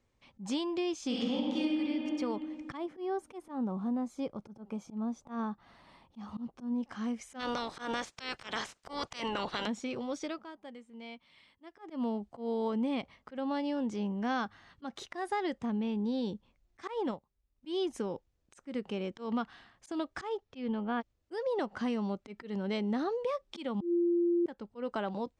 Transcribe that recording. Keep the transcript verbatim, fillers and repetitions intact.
人類史研究グループ長海部陽介さんのお話お届けしました。いや本当に海部さんのお話というかラスコーテンのお話面白かったですね。中でもこうねクロマニヨン人が、まあ、着飾るために貝のビーズを作るけれど、まあ、その貝っていうのが海の貝を持ってくるので何百キロもたところから持って